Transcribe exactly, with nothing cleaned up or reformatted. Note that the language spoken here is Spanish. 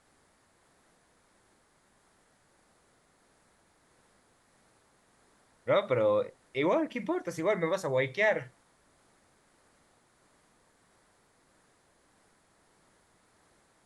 No, pero igual, ¿qué importa? Si igual me vas a guayquear.